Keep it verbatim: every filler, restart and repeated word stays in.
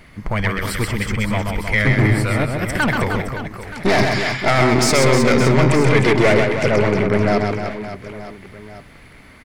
point they were switching between multiple characters, so that's, that's kind of cool. Yeah, um, so the, the one thing that I did right that I wanted to bring up